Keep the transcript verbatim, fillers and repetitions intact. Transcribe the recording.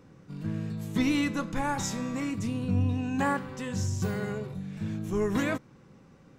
Feed the passion they deem not discern. For if